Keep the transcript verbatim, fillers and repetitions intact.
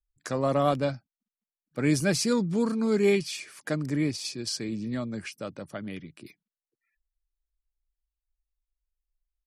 Колорадо, произносил бурную речь в Конгрессе Соединенных Штатов Америки.